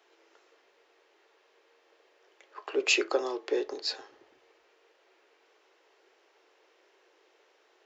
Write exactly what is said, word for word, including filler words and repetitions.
включи канал пятница